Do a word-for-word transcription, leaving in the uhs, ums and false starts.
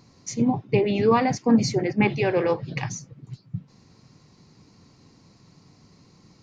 debido a las condiciones meteorológicas.